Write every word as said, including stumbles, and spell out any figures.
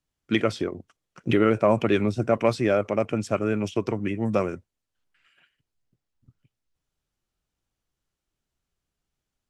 explicación. Yo creo que estamos perdiendo esa capacidad para pensar de nosotros mismos, David.